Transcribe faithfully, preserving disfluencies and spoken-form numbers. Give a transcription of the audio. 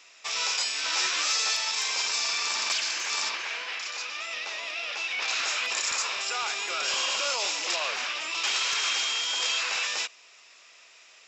Shotgun, middle slug.